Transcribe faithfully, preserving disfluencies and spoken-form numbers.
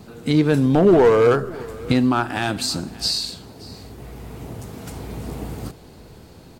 even more in my absence.